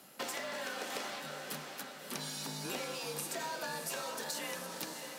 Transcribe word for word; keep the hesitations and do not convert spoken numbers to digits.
Maybe it's time I told the truth.